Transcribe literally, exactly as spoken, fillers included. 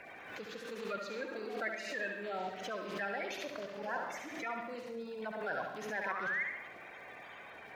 To wszystko zobaczymy, to już tak średnio chciał iść dalej. Szukał kuracji, chciałam pójść z nim na pomelo. Jest na etapie